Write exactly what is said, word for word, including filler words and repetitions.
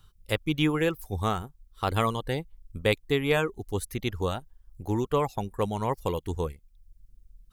Epidural ফোঁহা সাধাৰণতে বেক্টেৰিয়াৰ উপস্থিতিত হোৱা গুৰুতৰ সংক্ৰমণৰ ফলতো হয়।